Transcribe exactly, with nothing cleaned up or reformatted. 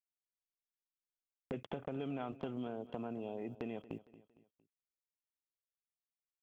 انت كلمني عن ترم تمانية، ايه الدنيا فيه؟